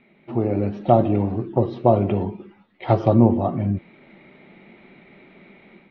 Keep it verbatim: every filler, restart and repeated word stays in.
Fue al Estadio Osvaldo Casanova en